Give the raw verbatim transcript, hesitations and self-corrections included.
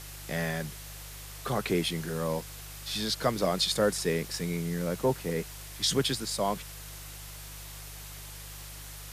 and Caucasian girl. She just comes on, she starts sing, singing, and you're like, okay. She switches the song.